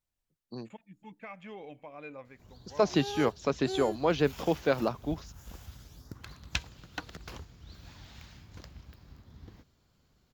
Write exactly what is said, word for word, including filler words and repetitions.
Mm. Il faut, il faut cardio en parallèle avec. Donc Ça, voilà. c'est sûr, ça, c'est sûr. Moi, j'aime trop faire la course.